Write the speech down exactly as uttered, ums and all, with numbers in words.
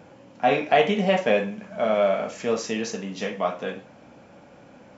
I I did have an uh fail safe just an eject button